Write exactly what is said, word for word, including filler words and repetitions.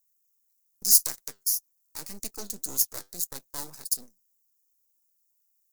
This factor is identical to those practiced by Paul Hastings.